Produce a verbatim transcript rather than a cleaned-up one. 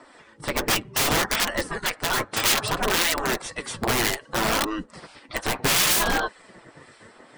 it's like a big bar. Isn't it like the like, I don't really want to explain it. Um, it's like,